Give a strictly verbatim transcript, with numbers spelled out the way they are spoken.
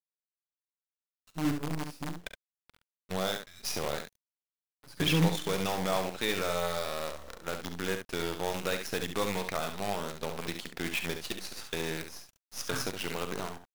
qui est bon aussi. Ouais, c'est vrai. Parce que je pense, ouais, non, mais en vrai, la, la doublette euh, Van Dijk Saliba, moi carrément, euh, dans mon équipe Ultimate Team, ce serait, ce serait ça que j'aimerais bien.